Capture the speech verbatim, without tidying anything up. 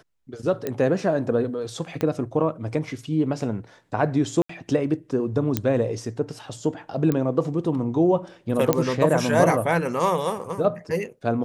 بالظبط. انت يا باشا، انت ب- الصبح كده في القرى ما كانش فيه مثلا تعدي الصبح تلاقي بيت قدامه زباله. الستات تصحى الصبح قبل ما ينظفوا بيتهم من جوه كانوا ينظفوا بينضفوا الشارع من الشارع بره. فعلا، اه اه اه، دي بالظبط. حقيقة.